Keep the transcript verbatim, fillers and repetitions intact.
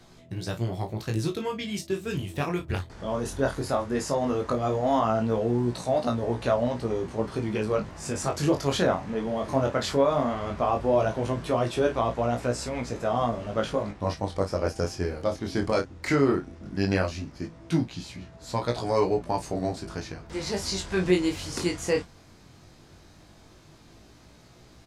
Nous avons rencontré des automobilistes venus faire le plein. On espère que ça redescende comme avant à un euro trente, un euro quarante pour le prix du gasoil. Ça sera toujours trop cher, mais bon, après on n'a pas le choix, hein, par rapport à la conjoncture actuelle, par rapport à l'inflation, et cetera, on n'a pas le choix. Non, je pense pas que ça reste assez, parce que c'est pas que l'énergie, c'est tout qui suit. cent quatre-vingts euros pour un fourgon, c'est très cher. Déjà, si je peux bénéficier de cette